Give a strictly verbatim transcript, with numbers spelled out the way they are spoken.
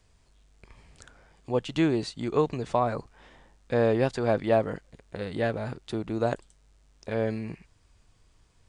what you do is you open the file. Uh, you have to have Java, uh, Java to do that. Um,